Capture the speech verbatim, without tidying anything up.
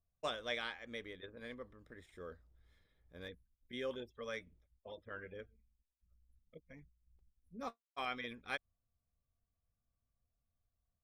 But like I maybe it isn't anymore, but I'm pretty sure. And then field is for like alternative. Okay. No, I mean I